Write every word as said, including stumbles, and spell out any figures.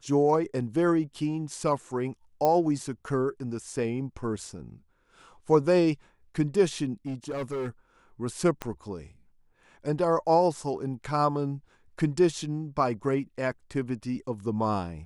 joy, and very keen suffering always occur in the same person, for they condition each other reciprocally, and are also in common conditioned by great activity of the mind.